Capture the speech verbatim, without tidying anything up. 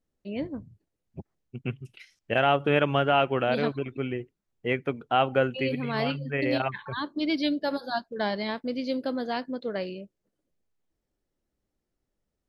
है ना। यार आप तो मेरा मजाक उड़ा ये रहे हो हम बिल्कुल ही। एक तो आप गलती ये भी नहीं हमारी मान गलती रहे नहीं आप। है, आप मेरी जिम का मजाक उड़ा रहे हैं, आप मेरी जिम का मजाक मत उड़ाइए।